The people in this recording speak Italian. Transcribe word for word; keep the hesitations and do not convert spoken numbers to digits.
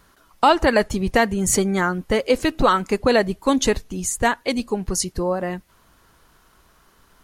Oltre all'attività di insegnante effettuò anche quella di concertista e di compositore.